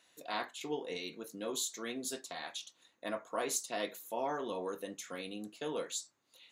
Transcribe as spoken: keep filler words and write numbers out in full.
actual aid with no strings attached and a price tag far lower than training killers.